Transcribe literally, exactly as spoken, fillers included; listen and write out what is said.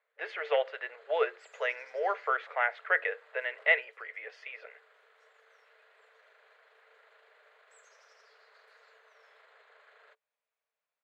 This resulted in Woods playing more first-class cricket than in any previous season.